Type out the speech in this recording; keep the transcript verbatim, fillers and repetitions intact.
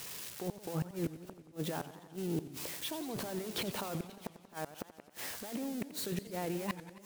بحبوحه مجردین. شاید مطالعه کتابی ولی اون جستجوگریه